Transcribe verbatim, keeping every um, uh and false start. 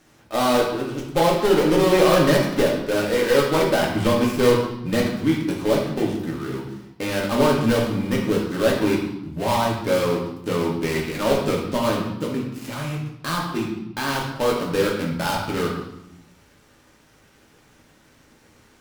Uh, sponsored literally our next guest, uh, Eric Whiteback, who's on the show next week, the collectibles guru. And I wanted to know from Nicholas directly, why go so big? And also find so many giant athletes as part of their ambassador